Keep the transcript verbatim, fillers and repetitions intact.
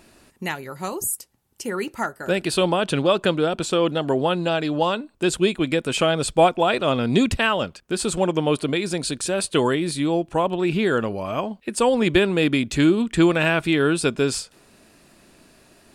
Now your host, Terry Parker. Thank you so much, and welcome to episode number one ninety-one. This week we get to shine the spotlight on a new talent. This is one of the most amazing success stories you'll probably hear in a while. It's only been maybe two, two and a half years that this